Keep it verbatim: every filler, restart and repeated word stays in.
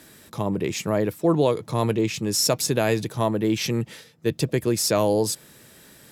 accommodation, right? Affordable accommodation is subsidized accommodation that typically sells